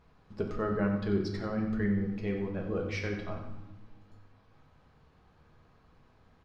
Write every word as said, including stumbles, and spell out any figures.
the program to its current premium cable network Showtime.